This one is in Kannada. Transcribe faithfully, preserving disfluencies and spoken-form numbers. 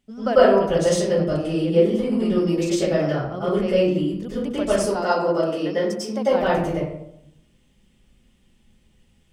ಮುಂಬರೋ ಪ್ರದರ್ಶನದ ಬಗ್ಗೆ ಎಲ್ರಿಗೂ ಇರೋ ನಿರೀಕ್ಷೆಗಳನ್ನ ಅವ್ರ ಕೈಲಿ ತೃಪ್ತಿಪಡಿಸೋಕ್ಕಾಗೋ ಬಗ್ಗೆ ನನ್ ಚಿಂತೆ ಕಾಡ್ತಿದೆ.